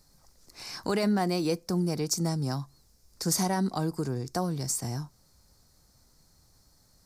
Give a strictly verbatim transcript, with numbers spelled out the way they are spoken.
오랜만에 옛 동네를 지나며 두 사람 얼굴을 떠올렸어요.